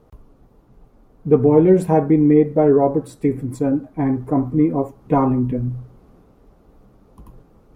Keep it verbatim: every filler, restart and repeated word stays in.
The boilers had been made by Robert Stephenson and Company of Darlington.